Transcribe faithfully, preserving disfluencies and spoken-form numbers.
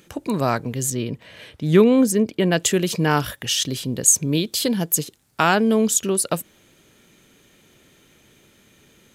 Puppenwagen gesehen. Die Jungen sind ihr natürlich nachgeschlichen. Das Mädchen hat sich ahnungslos auf